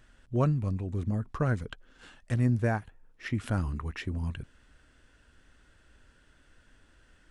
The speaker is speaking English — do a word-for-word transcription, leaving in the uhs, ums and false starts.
One bundle was marked private, and in that she found what she wanted.